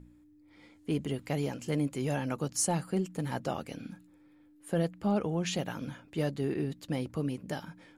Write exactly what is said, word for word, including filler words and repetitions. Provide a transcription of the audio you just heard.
Vi brukar egentligen inte göra något särskilt den här dagen. För ett par år sedan bjöd du ut mig på middag